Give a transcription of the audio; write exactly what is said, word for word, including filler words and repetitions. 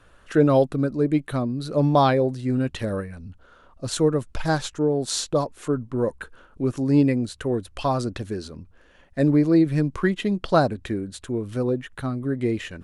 and ultimately becomes a mild Unitarian, a sort of pastoral Stopford Brooke with leanings towards positivism, and we leave him preaching platitudes to a village congregation.